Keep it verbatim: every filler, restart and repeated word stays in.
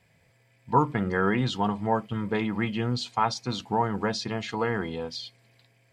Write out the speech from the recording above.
Burpengary is one of Moreton Bay Region's fastest growing residential areas.